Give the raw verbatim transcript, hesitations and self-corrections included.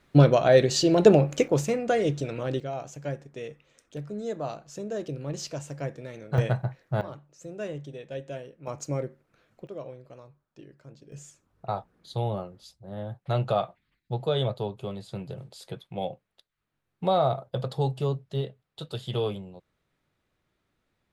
思えば会えるし、まあでも結構仙台駅の周りが栄えてて、逆に言えば仙台駅の周りしか栄えてないので、まはい。あ仙台駅で大体まあ集まることが多いのかなっていう感じです。あ、そうなんですね。なんか、僕は今東京に住んでるんですけども、まあ、やっぱ東京ってちょっと広いの